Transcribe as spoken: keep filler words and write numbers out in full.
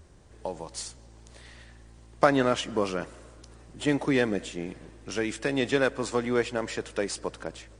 owoc. Panie nasz i Boże, dziękujemy Ci, że i w tę niedzielę pozwoliłeś nam się tutaj spotkać.